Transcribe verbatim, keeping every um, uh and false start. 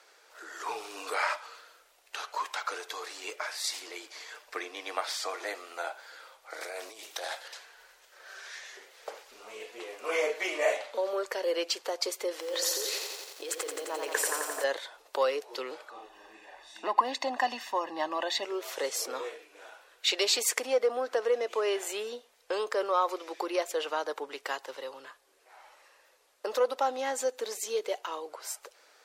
Lunga, tăcută călătorie a zilei prin inima solemnă, rănită. Nu e bine, nu e bine! Omul care recită aceste versuri este Ben Alexander, poetul. Locuiește în California, în orășelul Fresno. Și deși scrie de multă vreme poezii, încă nu a avut bucuria să-și vadă publicată vreuna. Într-o după-amiază târzie de august,